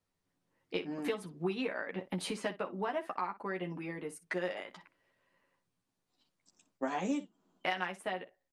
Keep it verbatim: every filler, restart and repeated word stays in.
It mm. feels weird. And she said, but what if awkward and weird is good? Right. And I said,